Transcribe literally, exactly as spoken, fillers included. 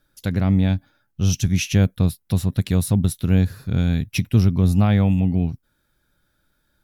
w Instagramie, że rzeczywiście to, to są takie osoby, z których ci, którzy go znają, mogą